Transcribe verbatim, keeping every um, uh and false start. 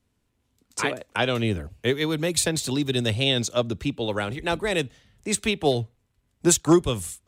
to I, it. I don't either. It, it would make sense to leave it in the hands of the people around here. Now, granted, these people, this group of